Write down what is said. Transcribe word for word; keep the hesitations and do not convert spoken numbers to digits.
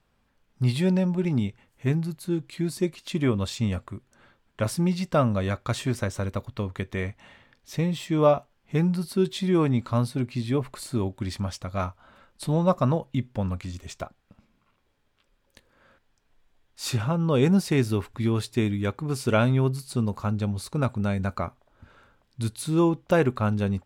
にじゅうねんぶりに片頭痛急性期治療の新薬ラスミジタンが薬価収載されたことを受けて、先週は片頭痛治療に関する記事を複数お送りしましたが、その中のいっぽんの記事でした。市販のエヌセイズを服用している薬物乱用頭痛の患者も少なくない中、頭痛を訴える患者に